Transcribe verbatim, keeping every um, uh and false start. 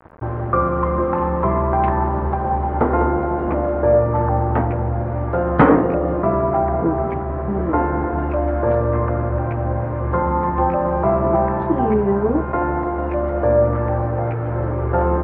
Cute.